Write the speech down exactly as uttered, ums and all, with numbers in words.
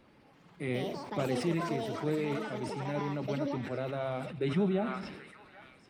Eh, pareciera que se puede avecinar una buena temporada de lluvias.